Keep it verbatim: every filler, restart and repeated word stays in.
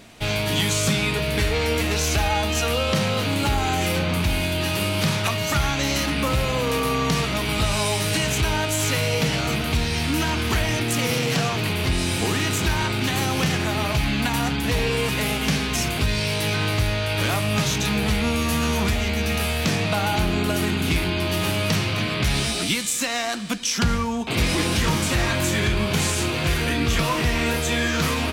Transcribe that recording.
You see the baby signs of life. I'm riding, but I'm lost. It's not sail, not Brandtail. It's not now and I'm not late. I'm lost and ruined by loving you. It's sad but true with your tattoos and your hairdo.